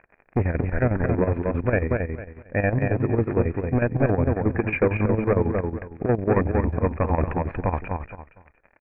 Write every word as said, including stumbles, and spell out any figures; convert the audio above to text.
He had turned and lost his way, and as it was late, he met no one who could show him the road, or warn him of the haunted spot.